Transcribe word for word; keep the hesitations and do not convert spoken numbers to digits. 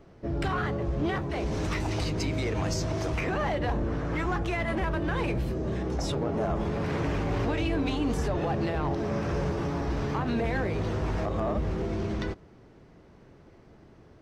Gone! Nothing! I think you deviated my symptom. Good! You're lucky I didn't have a knife. So what now? What do you mean, so what now? I'm married. Uh-huh.